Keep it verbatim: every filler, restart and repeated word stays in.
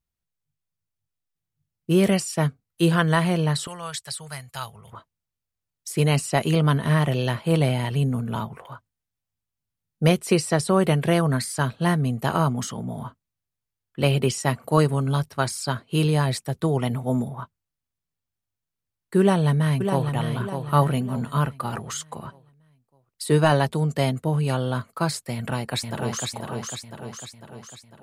Vieressä, ihan lähellä suloista suven taulua. Sinessä ilman äärellä heleää linnunlaulua. Metsissä soiden reunassa lämmintä aamusumua. Lehdissä koivun latvassa hiljaista tuulen humua. Kylällä mäen Kylällä kohdalla mäen auringon arkaa ruskoa. Syvällä tunteen pohjalla kasteen raikasta ruskoa.